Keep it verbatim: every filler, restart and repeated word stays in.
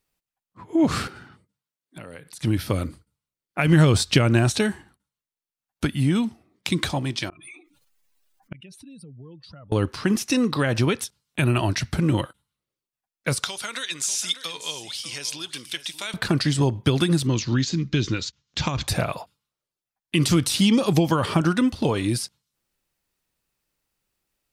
Whew. All right. It's going to be fun. I'm your host, John Naster, but you can call me Johnny. My guest today is a world traveler, Princeton graduate, and an entrepreneur. As co-founder and C O O, he has lived in fifty-five countries while building his most recent business, Toptal, into a team of over one hundred employees